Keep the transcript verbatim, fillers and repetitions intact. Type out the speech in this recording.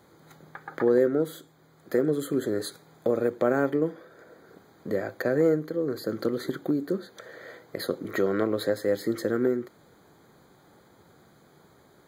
podemos, tenemos dos soluciones, o repararlo de acá adentro donde están todos los circuitos. Eso yo no lo sé hacer sinceramente.